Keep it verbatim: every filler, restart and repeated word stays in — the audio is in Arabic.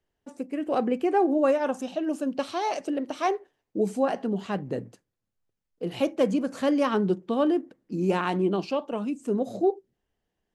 فكرته قبل كده وهو يعرف يحله في امتحان في الامتحان وفي وقت محدد. الحتة دي بتخلي عند الطالب يعني نشاط رهيب في مخه،